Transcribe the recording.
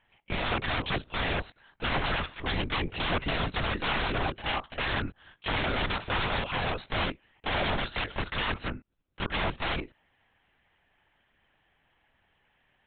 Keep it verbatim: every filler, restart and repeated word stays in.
The unconscious players, they have three big champions to resign in the top ten, Georgia, Minnesota, Ohio State, and number six, Wisconsin. The best eight.